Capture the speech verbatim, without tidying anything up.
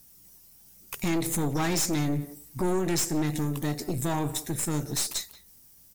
And for wise men, gold is the metal that evolved the furthest.